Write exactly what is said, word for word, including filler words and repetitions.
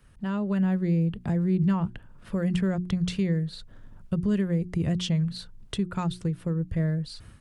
Now when I read, I read not, for interrupting tears obliterate the etchings, too costly for repairs.